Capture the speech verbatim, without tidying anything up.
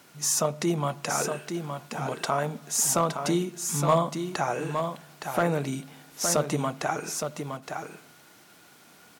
santé mentale. Santé mentale. One more time. Santé mentale. Finally, santé mentale. Santé mentale.